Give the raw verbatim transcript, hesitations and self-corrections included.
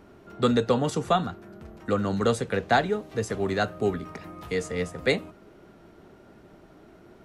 donde tomó su fama, lo nombró secretario de Seguridad Pública, S S P,